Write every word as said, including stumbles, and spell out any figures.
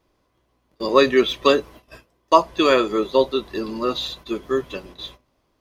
The later split, thought to have resulted in less divergence.